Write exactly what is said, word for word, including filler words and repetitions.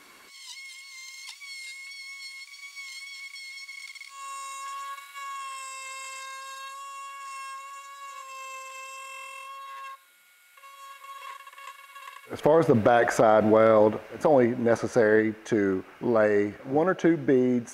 As far as the backside weld, it's only necessary to lay one or two beads